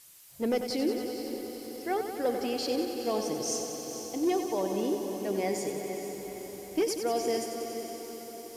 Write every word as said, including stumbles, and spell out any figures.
Number two, fraud flotation process. A new body, This process